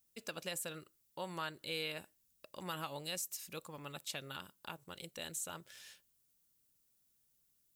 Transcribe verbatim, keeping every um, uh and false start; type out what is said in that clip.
av att läsa den om man, är, om man har ångest, för då kommer man att känna att man inte är ensam.